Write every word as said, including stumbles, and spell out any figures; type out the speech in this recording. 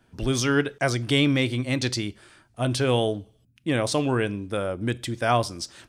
Blizzard as a game-making entity until, you know, somewhere in the mid two thousands.